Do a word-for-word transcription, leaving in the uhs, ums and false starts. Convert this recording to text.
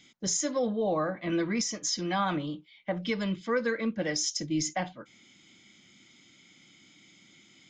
The Civil War and the recent tsunami have given further impetus to these efforts.